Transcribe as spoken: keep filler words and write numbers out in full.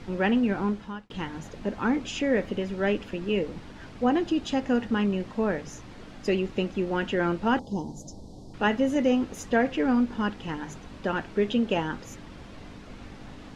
running your own podcast but aren't sure if it is right for you, why don't you check out my new course, So You Think You Want Your Own Podcast, by visiting start your own podcast dot bridging gaps